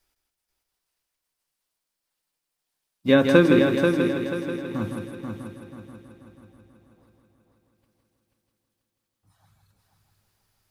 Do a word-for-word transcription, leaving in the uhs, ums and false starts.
Ya tabii, ya tabii, ya tabii.